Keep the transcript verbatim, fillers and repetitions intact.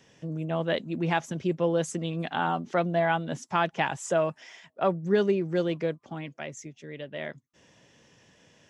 We know that we have some people listening um, from there on this podcast. So a really, really good point by Sucharita there.